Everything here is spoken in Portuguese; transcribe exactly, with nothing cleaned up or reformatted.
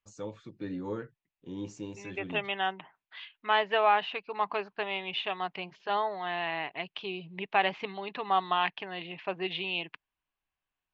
superior em ciência jurídica. Indeterminada. Mas eu acho que uma coisa que também me chama a atenção é, é que me parece muito uma máquina de fazer dinheiro.